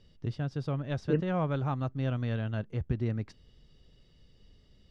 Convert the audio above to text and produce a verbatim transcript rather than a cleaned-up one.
Det känns ju som S V T har väl hamnat mer och mer i den här epidemics